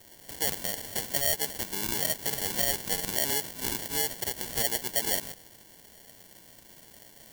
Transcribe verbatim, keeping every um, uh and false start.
Está constituida por soldados coloniales y policías oficiales italianos.